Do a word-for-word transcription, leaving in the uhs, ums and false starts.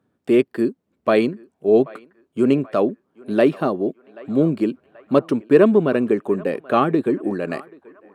தேக்கு, pine, okay, யுனிங்தவ், லைஹாவோ, மூங்கில் மற்றும் பிரம்பு மரங்கள் கொண்ட காடுகள் உள்ளன.